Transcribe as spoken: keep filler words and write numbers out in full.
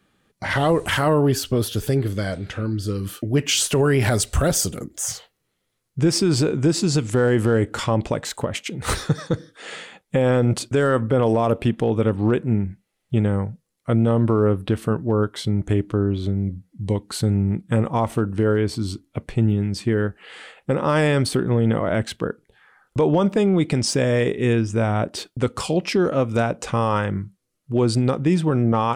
How how are we supposed to think of that in terms of which story has precedence? This is this is a very, very complex question. And there have been a lot of people that have written, you know, a number of different works and papers and books and, and offered various opinions here. And I am certainly no expert. But one thing we can say is that the culture of that time was not, these were not